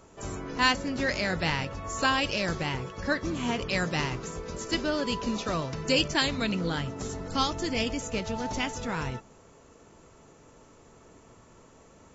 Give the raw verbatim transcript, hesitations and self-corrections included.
passenger airbag, side airbag, curtain head airbags, stability control, daytime running lights. Call today to schedule a test drive.